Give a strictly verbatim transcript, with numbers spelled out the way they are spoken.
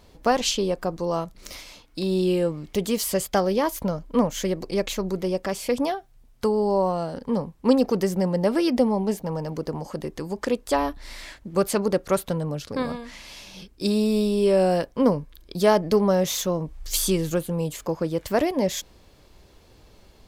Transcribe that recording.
першій, яка була. І тоді все стало ясно, ну, що якщо буде якась фігня, то ну, ми нікуди з ними не вийдемо, ми з ними не будемо ходити в укриття, бо це буде просто неможливо. Mm-hmm. І ну, я думаю, що всі зрозуміють, в кого є тварини.